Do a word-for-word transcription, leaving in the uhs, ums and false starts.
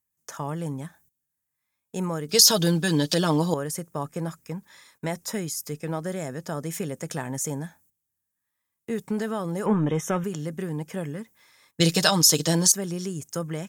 Tar linje. I morges hadde hun bundet det lange håret sitt bak i nakken, med et tøystykke hun hadde revet av de fillete klærne sine. Uten det vanlige omriss av ville brune krøller, virket ansiktet hennes veldig lite og blekt,